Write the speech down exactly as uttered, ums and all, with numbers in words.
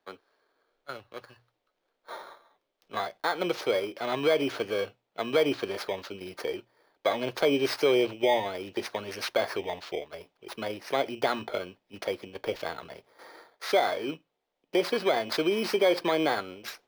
Oh, okay. Right, at number three, and I'm ready for the, I'm ready for this one from you two, but I'm going to tell you the story of why this one is a special one for me, which may slightly dampen you taking the piss out of me. So, this was when, so we used to go to my nan's